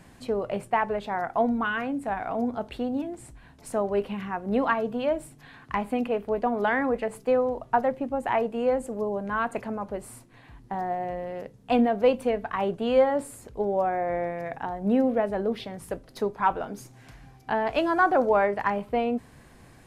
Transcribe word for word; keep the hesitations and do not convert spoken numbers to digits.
to establish our own minds, our own opinions, so we can have new ideas. I think if we don't learn, we just steal other people's ideas, we will not come up with uh, innovative ideas or uh, new resolutions to problems. Uh, in another word, I think